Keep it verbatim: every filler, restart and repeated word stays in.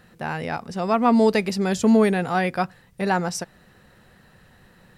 Ja se on varmaan muutenkin semmoinen sumuinen aika elämässä.